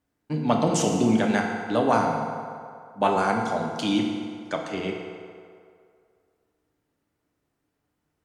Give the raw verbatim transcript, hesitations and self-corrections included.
มันต้องสมดุลกันนะระหว่างบาลานซ์ของ give กับ take